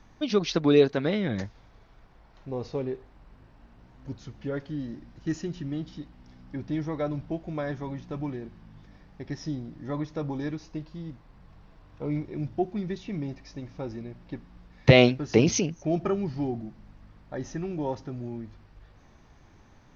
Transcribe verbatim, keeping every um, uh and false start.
Tem jogo de tabuleiro também, velho? Nossa, olha, putz, o pior é que recentemente eu tenho jogado um pouco mais jogos de tabuleiro. É que assim, jogos de tabuleiro você tem que. É um, é um pouco o investimento que você tem que fazer, né? Porque, Tem, tipo tem assim, sim. compra um jogo, aí você não gosta muito.